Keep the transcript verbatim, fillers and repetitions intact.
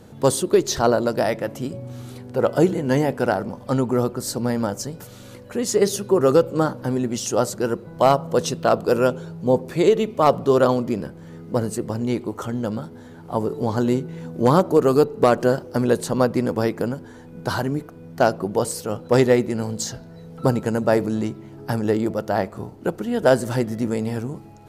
पशुकै छाला लगाएका थिए। तर अहिले नयाँ करारमा अनुग्रहको समयमा चाहिँ ख्रीष्ट येशूको रगतमा हामीले विश्वास गरेर पाप पश्चाताप गरेर म फेरि पाप दोहोऱ्याउँदिनँ भनेर चाहिँ भनिएको खण्डमा अब उहाँले उहाँको रगतबाट हामीलाई क्षमा दिनु भइकन धार्मिकताको वस्त्र पहिराइदिनुहुन्छ भनिकन बाइबलले हामीलाई यो बताएको हो। र प्रिय दाजुभाइ दिदीबहिनीहरू,